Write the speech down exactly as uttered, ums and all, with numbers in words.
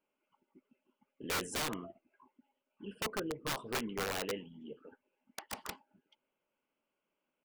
Les hommes, il faut que nous parvenions à les lire.